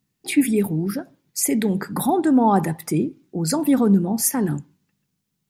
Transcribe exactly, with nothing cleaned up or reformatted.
L'étuvier rouge s'est donc grandement adapté aux environnements salins.